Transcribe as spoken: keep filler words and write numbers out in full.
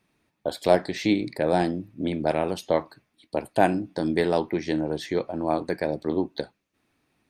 És clar que així, cada any, minvarà l'estoc i, per tant, també l'autogeneració anual de cada producte.